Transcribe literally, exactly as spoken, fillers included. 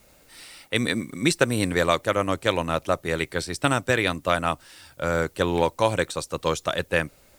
Ei, mistä mihin vielä? Käydään nuo kellonajat läpi. Eli siis tänään perjantaina ö, kello kahdeksastatoista eteenpäin